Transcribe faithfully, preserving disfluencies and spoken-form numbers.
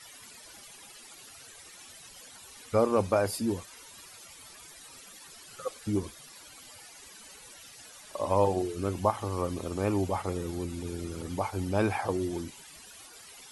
جرب بقى سيوه. جرب سيوه. اه وهناك بحر رمال وبحر والبحر الملح وال...